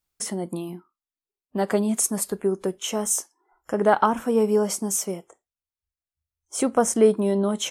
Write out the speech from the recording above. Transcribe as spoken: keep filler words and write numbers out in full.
над нею. Наконец наступил тот час, когда арфа явилась на свет. Всю последнюю ночь